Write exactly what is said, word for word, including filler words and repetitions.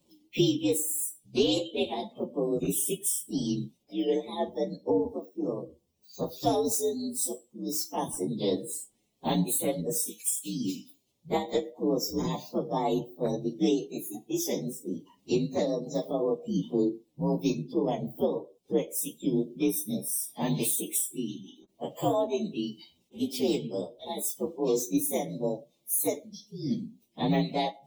previous date they had proposed is sixteen, you will have an overflow for thousands of cruise passengers on December sixteenth. That, of course, will provide for the greatest efficiency in terms of our people moving to and fro to execute business on the sixteenth. Accordingly, the Chamber has proposed December seventeenth, and on that